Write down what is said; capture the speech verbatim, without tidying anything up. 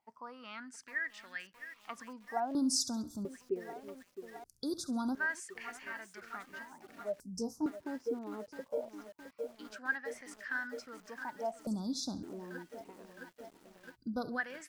physically and spiritually, as we've grown in strength and spirit. Each one of us has had a different journey with different personal obstacles. Each one of us has come to a different destination along this path. But what is